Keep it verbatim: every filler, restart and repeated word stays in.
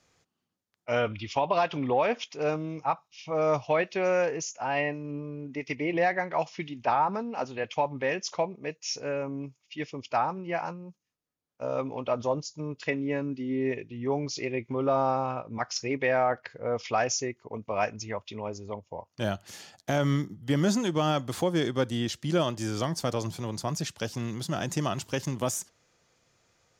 Ähm, die Vorbereitung läuft. Ähm, ab äh, heute ist ein D T B-Lehrgang auch für die Damen. Also der Torben Belz kommt mit ähm, vier, fünf Damen hier an. Ähm, und ansonsten trainieren die, die Jungs, Erik Müller, Max Rehberg, äh, fleißig und bereiten sich auf die neue Saison vor. Ja, ähm, wir müssen über, bevor wir über die Spieler und die Saison zwanzig fünfundzwanzig sprechen, müssen wir ein Thema ansprechen, was